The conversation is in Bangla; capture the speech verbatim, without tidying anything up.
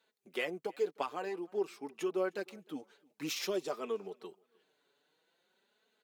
গ্যাংটকের পাহাড়ের উপর সূর্যোদয়টা কিন্তু বিস্ময় জাগানোর মতো।